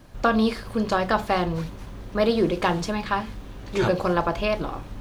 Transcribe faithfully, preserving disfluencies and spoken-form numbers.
ตอนนี้คุณจอยกับแฟนไม่ได้อยู่ด้วยกันใช่ไหมคะอยู่เป็นคนละประเทศเหรอ